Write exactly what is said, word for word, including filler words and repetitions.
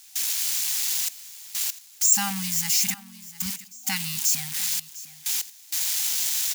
Самый изощренный столетия.